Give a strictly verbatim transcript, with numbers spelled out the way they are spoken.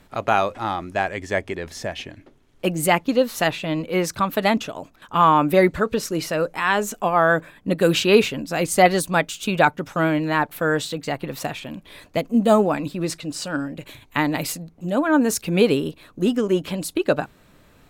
about um, that executive session? Executive session is confidential, um, very purposely so, as are negotiations. I said as much to Doctor Perrone in that first executive session, that no one, he was concerned. And I said, no one on this committee legally can speak about